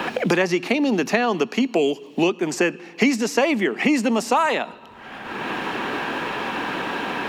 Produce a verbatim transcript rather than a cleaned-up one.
But as he came into town, the people looked and said, he's the Savior. He's the Messiah.